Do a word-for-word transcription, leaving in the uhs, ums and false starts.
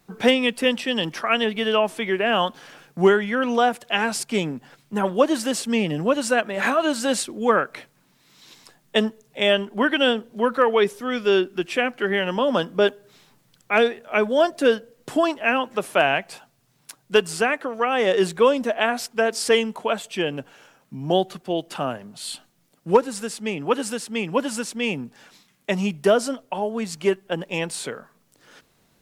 paying attention and trying to get it all figured out, where you're left asking, now what does this mean? And what does that mean? How does this work? And and we're going to work our way through the, the chapter here in a moment, but I I want to point out the fact that Zechariah is going to ask that same question multiple times. What does this mean? What does this mean? What does this mean? And he doesn't always get an answer.